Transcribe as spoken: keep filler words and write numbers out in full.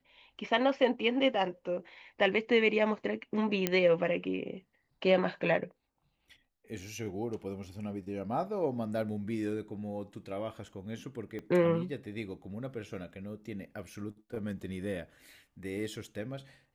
Quizás no se entiende tanto. Tal vez te debería mostrar un video para que quede más claro. Eso seguro, podemos hacer una videollamada o mandarme un vídeo de cómo tú trabajas con eso, porque a mí Mm, ya te digo, como una persona que no tiene absolutamente ni idea de esos temas,